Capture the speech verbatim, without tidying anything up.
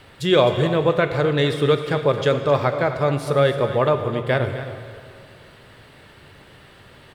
G ଅଭିନବତା ଠାରୁ ନେଇ ସୁରକ୍ଷା ପର୍ଯ୍ୟନ୍ତ ହାକାଥନ୍ସର ଏକ ବଡ଼ ଭୂମିକା ରହିବ।